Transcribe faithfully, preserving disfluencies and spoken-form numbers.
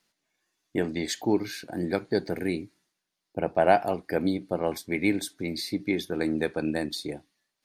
I el discurs, en lloc d'aterrir, preparà el camí per als virils principis de la independència.